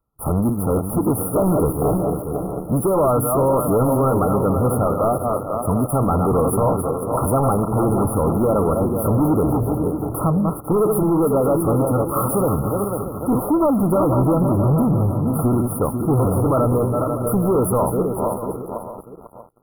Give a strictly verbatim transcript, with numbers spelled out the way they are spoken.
전기차의 시대성이거든요. 이제 와서 내연기관을 만들던 회사가 전기차 만들어서 가장 많이 팔리는 곳이 어디야라고 하면 중국이 됩니다. 참. 그래서 중국에다가 전기차를 다 쏘는 거예요. 후반 부자가 유리한 게 있는 거예요. 그렇죠. 그렇게 말하면 특유에서